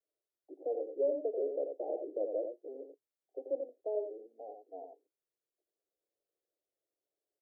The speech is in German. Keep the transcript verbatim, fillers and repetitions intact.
Die Kommission berät derzeit über dessen zukunftsweisenden Maßnahmen.